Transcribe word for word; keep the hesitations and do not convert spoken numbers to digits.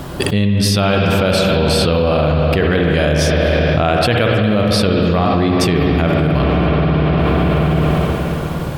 inside the festival. So uh, get ready, guys. Uh, check out the new episode of Ron Reed two. Have a good one.